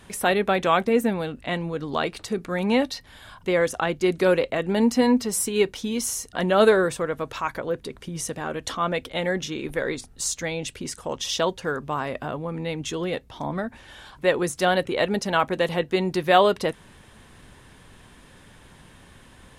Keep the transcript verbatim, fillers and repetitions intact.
excited by Dog Days and would, and would like to bring it. There's, I did go to Edmonton to see a piece, another sort of apocalyptic piece about atomic energy, very strange piece called Shelter by a woman named Juliet Palmer that was done at the Edmonton Opera that had been developed at